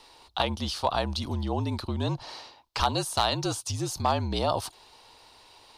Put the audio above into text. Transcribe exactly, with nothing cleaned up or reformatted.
eigentlich vor allem die Union, den Grünen. Kann es sein, dass dieses Mal mehr auf